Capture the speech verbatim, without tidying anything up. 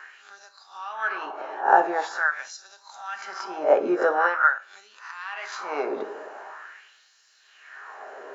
for the quality of your service, for the quantity that you deliver, for the attitude.